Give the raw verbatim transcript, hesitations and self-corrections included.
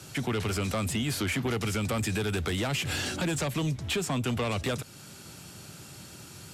și cu reprezentanții I S U și cu reprezentanții D R de pe Iași. Haideți să aflăm ce s-a întâmplat la piața